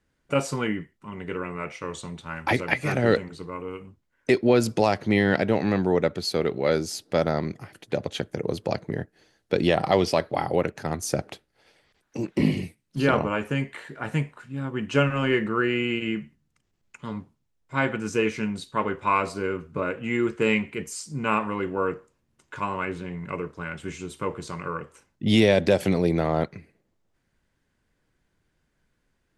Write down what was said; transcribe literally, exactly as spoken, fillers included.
Definitely, I'm gonna get around that show sometime because I, I I've heard good gotta. things about it. It was Black Mirror. I don't remember what episode it was, but um, I have to double check that it was Black Mirror. But yeah, I was like, wow, what a concept. Yeah, So, but I think I think yeah, we generally agree. Um, Privatization's probably positive, but you think it's not really worth colonizing other planets. We should just focus on Earth. yeah, definitely not.